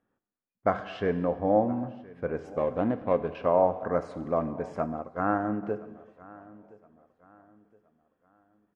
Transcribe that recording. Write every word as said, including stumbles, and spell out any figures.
بخش نهم، فرستادن پادشاه رسولان به سمرقند.